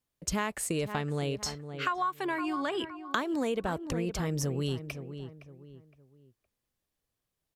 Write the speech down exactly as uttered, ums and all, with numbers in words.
Taxi if I'm late. How often are you late? I'm late about three times a week.